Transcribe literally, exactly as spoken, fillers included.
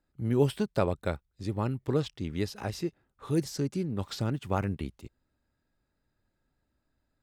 مےٚ اوس نہٕ توقع ز ون پلس ٹی وی یس آسہ حٲدِثٲتی نقصانٕچ وارنٹی تہ۔